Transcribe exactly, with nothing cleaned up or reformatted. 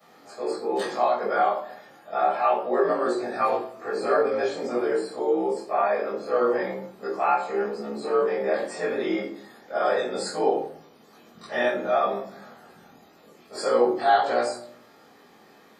School schools talk about uh, how board members can help preserve the missions of their schools by observing the classrooms and observing the activity uh, in the school. And um, so Patch asked,